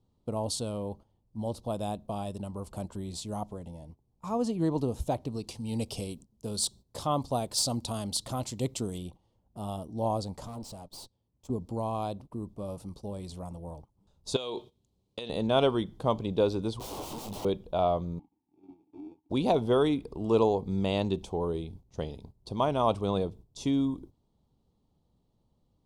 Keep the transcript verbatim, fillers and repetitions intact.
but also multiply that by the number of countries you're operating in. How is it you're able to effectively communicate those complex, sometimes contradictory uh, laws and concepts to a broad group of employees around the world? So, and, and not every company does it this way, but um, we have very little mandatory training. To my knowledge, we only have two